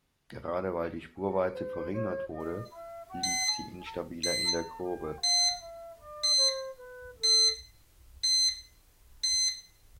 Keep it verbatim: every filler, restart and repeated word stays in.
Gerade weil die Spurweite verringert wurde, liegt sie instabiler in der Kurve.